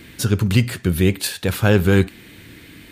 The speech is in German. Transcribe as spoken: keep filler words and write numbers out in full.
Republik bewegt, der Fall Wölki.